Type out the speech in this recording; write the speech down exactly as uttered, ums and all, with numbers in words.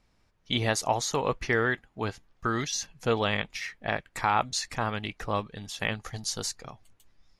He has also appeared with Bruce Vilanch at Cobb's Comedy Club in San Francisco.